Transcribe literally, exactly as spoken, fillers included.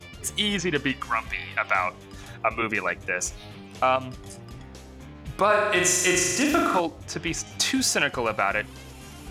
it's easy to be grumpy about a movie like this. Um, but it's it's difficult to be too cynical about it